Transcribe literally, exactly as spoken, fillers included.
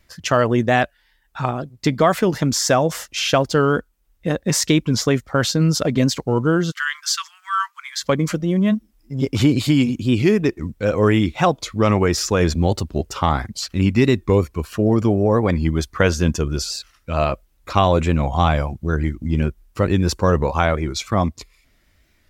Charlie, that uh, did Garfield himself shelter uh, escaped enslaved persons against orders during the Civil War when he was fighting for the Union? He he he hid uh, or he helped runaway slaves multiple times, and he did it both before the war when he was president of this uh, college in Ohio, where he you know from, in this part of Ohio he was from,